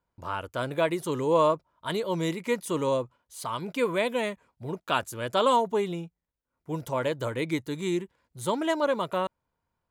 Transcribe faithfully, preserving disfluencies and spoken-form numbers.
भारतांत गाडी चलोवप आनी अमेरिकेंत चलोवप सामकें वेगळें म्हूण कांचवेतालों हांव पयलीं. पूण थोडे धडे घेतकीर जमलें मरे म्हाका.